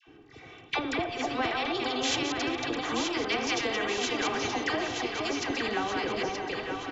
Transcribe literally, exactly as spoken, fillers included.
And that is why any initiative to groom the next generation of students is to be lauded.